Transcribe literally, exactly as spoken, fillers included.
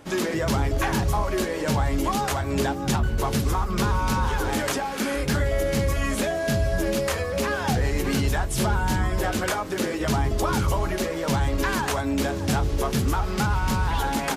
The way you whine, oh the way you whine, you on the top of my mind. You drive me crazy, baby, that's fine. I love the way you whine, oh the way you whine, you on the top of my mind.